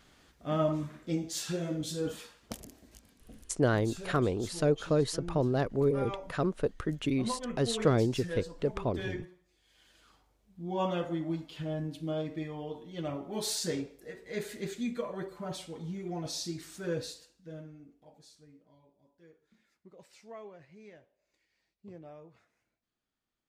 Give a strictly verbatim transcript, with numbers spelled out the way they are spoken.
Um, in terms of its name coming so close upon that word, well, comfort produced a strange effect upon him. One every weekend maybe, or you know, we'll see. If if, if you got a request what you want to see first, then obviously I'll, I'll do it. We've got a thrower here, you know.